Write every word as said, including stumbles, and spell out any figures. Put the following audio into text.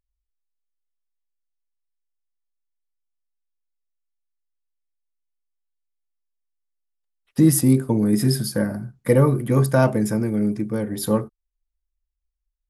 Sí, sí, como dices, o sea, creo, yo estaba pensando en algún tipo de resort